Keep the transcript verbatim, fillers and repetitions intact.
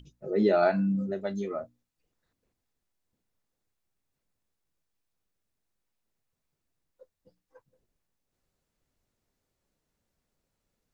Bây giờ anh lên bao nhiêu rồi?